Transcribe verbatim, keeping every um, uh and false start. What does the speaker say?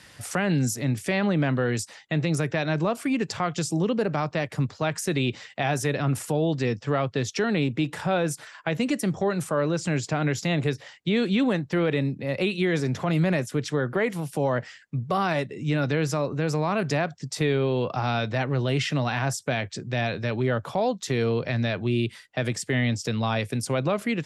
friends and family members and things like that. And I'd love for you to talk just a little bit about that complexity as it unfolded throughout this journey, because I think it's important for our listeners to understand, because you you went through it in eight years and twenty minutes, which we're grateful for. But, you know, there's a there's a lot of depth to uh, that relational aspect that that we are called to and that we have experienced in life. And so I'd love for you to